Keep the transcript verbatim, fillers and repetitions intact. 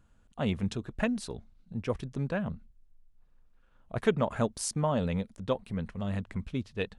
I even took a pencil and jotted them down. I could not help smiling at the document when I had completed it,